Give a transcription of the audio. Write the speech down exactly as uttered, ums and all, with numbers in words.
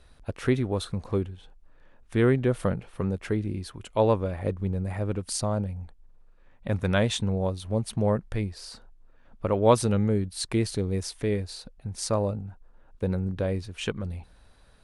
a treaty was concluded, very different from the treaties which Oliver had been in the habit of signing, and the nation was once more at peace, but it was in a mood scarcely less fierce and sullen than in the days of Shipmoney.